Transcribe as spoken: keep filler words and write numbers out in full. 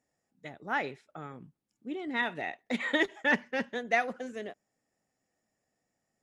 that life. Um, we didn't have that. That wasn't